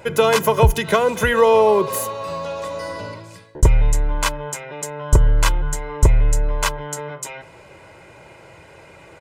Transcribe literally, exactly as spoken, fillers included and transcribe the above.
Bitte einfach auf die Country Roads.